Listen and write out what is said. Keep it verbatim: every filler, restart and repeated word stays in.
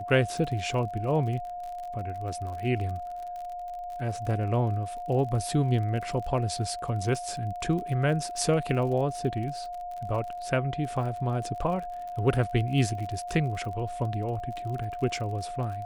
A great city shot below me, but it was not helium, as that alone of all Barsoomian metropolises consists in two immense circular walled cities, about seventy-five miles apart, and would have been easily distinguishable from the altitude at which I was flying.